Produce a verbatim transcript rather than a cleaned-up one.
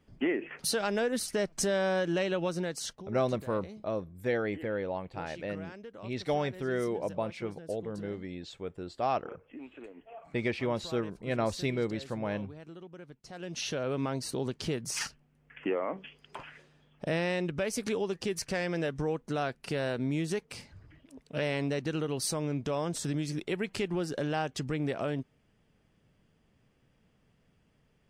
Yes. So I noticed that uh, Layla wasn't at school. I've known them for a very, very long time, and he's going through a bunch of older movies with his daughter because she wants to, you know, see movies from when. We had a little bit of a talent show amongst all the kids. Yeah. And basically all the kids came and they brought like uh, music, and they did a little song and dance to the music. Every kid was allowed to bring their own